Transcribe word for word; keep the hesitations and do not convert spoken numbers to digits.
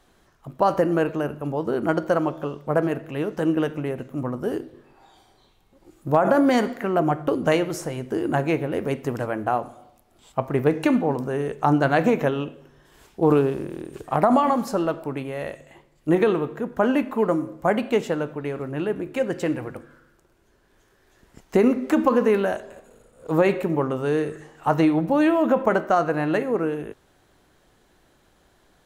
அப்பா தென்மேற்கில் இருக்கும்போது நடுத்தர மக்கள் வடமேற்குலேயோ தென்கிழக்குலேயோ இருக்கும் பொழுது வடமேற்கில் மட்டும் தயவு செய்து நகைகளை வைத்து விட வேண்டாம். அப்படி வைக்கும் பொழுது அந்த நகைகள் ஒரு அடமானம் செல்லக்கூடிய நிகழ்வுக்கு பள்ளிக்கூடம் படிக்க செல்லக்கூடிய ஒரு நிலைமைக்கு அது சென்றுவிடும். தெற்கு பகுதியில் வைக்கும் பொழுது அதை உபயோகப்படுத்தாத நிலை ஒரு